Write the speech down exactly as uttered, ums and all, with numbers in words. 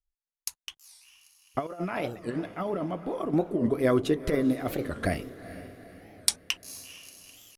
Aora Nile en aora mabor mokwongo e aoche te ne Afrika kae.